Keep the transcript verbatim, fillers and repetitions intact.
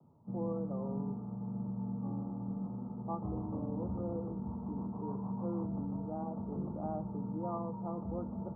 portal. Pocket full of roses, roses, ashes, ashes, we all teleport to the